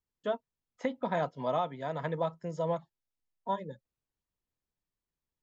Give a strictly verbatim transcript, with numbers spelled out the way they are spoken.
tek bir hayatım var abi. Yani hani baktığın zaman aynı.